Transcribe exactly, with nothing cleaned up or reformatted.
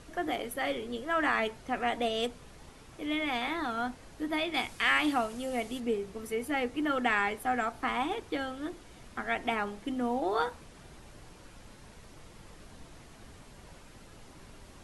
có thể xây được những lâu đài thật là đẹp. Cho nên là họ tôi thấy là ai hầu như là đi biển cũng sẽ xây cái lâu đài, sau đó phá hết trơn á, hoặc là đào một cái nố á.